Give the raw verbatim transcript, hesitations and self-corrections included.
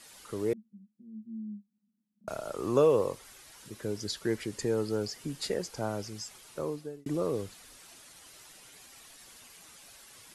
correct, mm-hmm. uh, love, because the scripture tells us he chastises those that he loves.